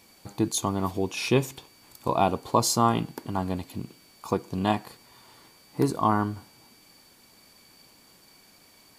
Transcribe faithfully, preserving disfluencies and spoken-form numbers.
So I'm going to hold shift, he'll add a plus sign, and I'm going to click the neck, his arm,